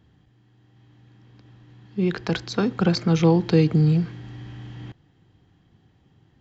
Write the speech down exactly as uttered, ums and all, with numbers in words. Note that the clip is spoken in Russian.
виктор цой красно желтые дни